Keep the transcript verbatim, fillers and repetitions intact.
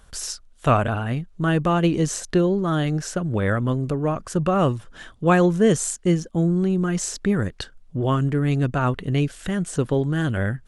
Psst, thought I, my body is still lying somewhere among the rocks above, while this is only my spirit, wandering about in a fanciful manner.